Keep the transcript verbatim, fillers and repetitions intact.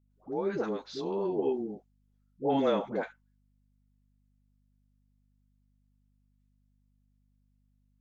coisa, mano. Sou... Ou não, cara?